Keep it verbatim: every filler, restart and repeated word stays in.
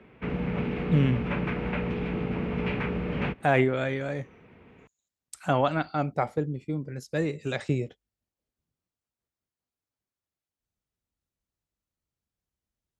امم. ايوه ايوه ايوه. هو انا امتع فيلم فيهم بالنسبه لي الاخير.